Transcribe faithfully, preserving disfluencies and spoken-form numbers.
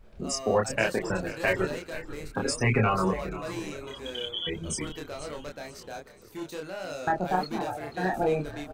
Sports ethics and integrity has taken on a role in agency. கொடுத்திருக்காங்க. ரொம்ப thanks talk. ஃபியூச்சர்ல I will be definitely